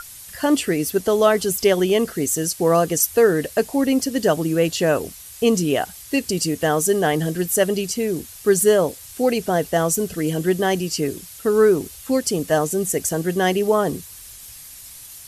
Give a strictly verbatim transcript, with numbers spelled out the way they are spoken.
Countries with the largest daily increases for August third, according to the W H O. India, fifty-two thousand nine hundred seventy-two. Brazil, forty-five thousand three hundred ninety-two. Peru, fourteen thousand six hundred ninety-one.